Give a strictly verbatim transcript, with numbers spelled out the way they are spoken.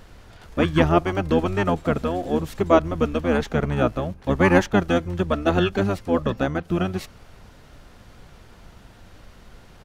भाई यहाँ पे मैं दो बंदे नॉक करता हूँ और उसके बाद मैं बंदों पे रश करने जाता हूँ। और भाई रश करते वक्त मुझे बंदा हल्का सा स्पॉट होता है, मैं तुरंत